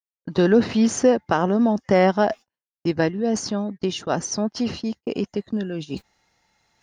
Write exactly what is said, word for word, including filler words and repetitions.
de l'Office parlementaire d'évaluation des choix scientifiques et technologiques.